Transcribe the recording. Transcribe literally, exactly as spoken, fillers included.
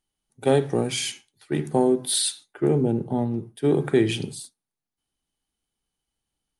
Guybrush Threepwood's crewmen on two occasions.